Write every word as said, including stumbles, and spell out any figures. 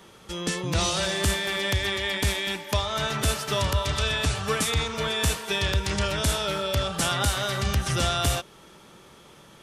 Night, find the starlit rain within her hands.